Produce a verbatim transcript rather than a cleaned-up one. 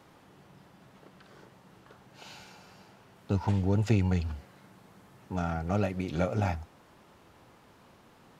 Tôi không muốn vì mình mà nó lại bị lỡ làng.